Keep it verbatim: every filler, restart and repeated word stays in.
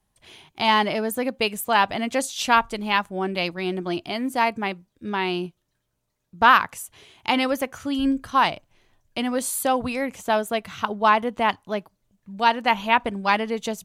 And it was like a big slab, and it just chopped in half one day randomly inside my my box. And it was a clean cut. And it was so weird because I was like, how, why did that like why did that happen? Why did it just